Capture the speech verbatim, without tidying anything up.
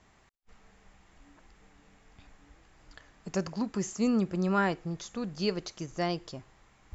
этот глупый свин не понимает мечту девочки зайки